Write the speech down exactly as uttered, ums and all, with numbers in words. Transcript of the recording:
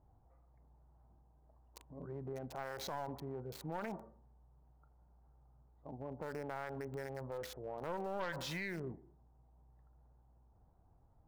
I'll read the entire psalm to you this morning. Psalm one thirty-nine, beginning in verse one. O Lord, you